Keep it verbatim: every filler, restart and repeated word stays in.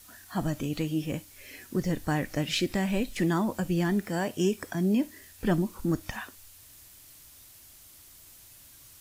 हवा दे रही है। उधर पारदर्शिता है चुनाव अभियान का एक अन्य प्रमुख मुद्दा।